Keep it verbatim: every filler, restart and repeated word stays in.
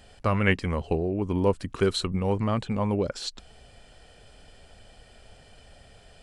Dominating the whole were the lofty cliffs of North Mountain on the west.